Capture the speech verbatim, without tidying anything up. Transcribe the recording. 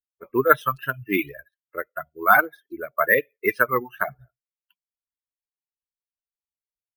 Les obertures són senzilles, rectangulars i la paret és arrebossada.